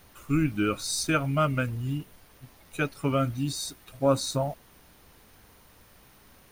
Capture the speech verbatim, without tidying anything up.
Rue de Sermamagny, quatre-vingt-dix, trois cents